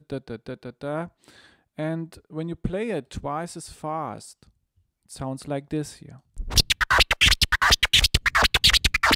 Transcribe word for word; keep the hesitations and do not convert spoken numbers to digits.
da, da, da, da, da. And when you play it twice as fast, it sounds like this here.